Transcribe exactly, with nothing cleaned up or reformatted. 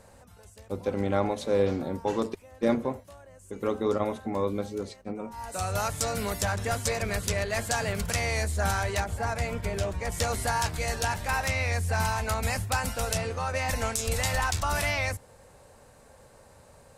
lo terminamos en, en poco tiempo. Yo creo que duramos como dos meses haciéndolo. Todos son muchachos firmes, fieles a la empresa. Ya saben que lo que se usa aquí es la cabeza. No me espanto del gobierno ni de la pobreza.